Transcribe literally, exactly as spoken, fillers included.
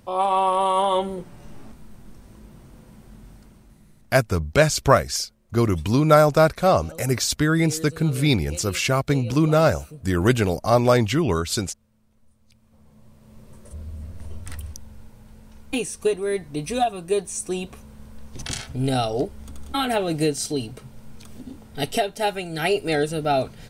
Um. At the best price, go to Blue Nile dot com and experience the convenience of shopping Blue Nile, the original online jeweler since... Hey Squidward, did you have a good sleep? No, I don't have a good sleep. I kept having nightmares about